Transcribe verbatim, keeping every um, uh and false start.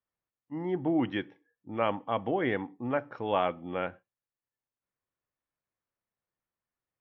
Не будет нам обоим накладно.